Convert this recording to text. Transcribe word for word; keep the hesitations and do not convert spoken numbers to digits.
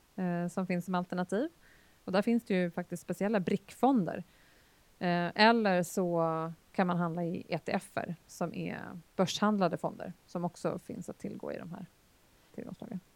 eh, som finns som alternativ. Och där finns det ju faktiskt speciella brickfonder. Eh, eller så kan man handla i E T F-er som är börshandlade fonder som också finns att tillgå i de här tillgångslagen.